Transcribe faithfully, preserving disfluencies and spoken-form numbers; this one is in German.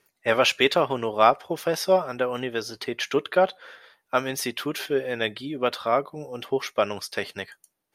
Er war später Honorarprofessor an der Universität Stuttgart am Institut für Energieübertragung und Hochspannungstechnik.